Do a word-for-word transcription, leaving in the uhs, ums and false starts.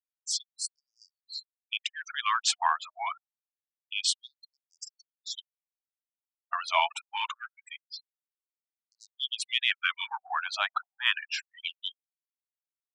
Need two or three large spars of wood. Yes. I resolved to walk with these. As many of them overboard as I could manage.